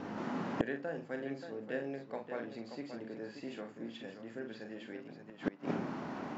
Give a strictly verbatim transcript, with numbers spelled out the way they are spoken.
The data and findings were then compiled using six indicators, each of which has different percentage weighting.